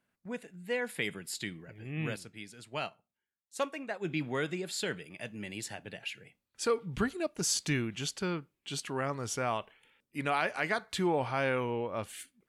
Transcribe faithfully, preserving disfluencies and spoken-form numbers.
with their favorite stew re- mm. recipes as well. Something that would be worthy of serving at Minnie's Haberdashery. So bringing up the stew, just to just to round this out, you know, I, I got to Ohio a f-